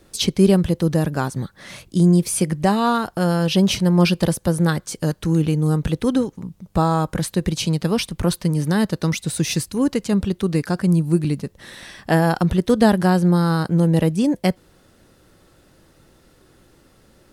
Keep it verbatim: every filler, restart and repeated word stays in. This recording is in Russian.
четыре амплитуды оргазма. И не всегда э, женщина может распознать э, ту или иную амплитуду по простой причине того, что просто не знает о том, что существуют эти амплитуды и как они выглядят. Э, амплитуда оргазма номер один — это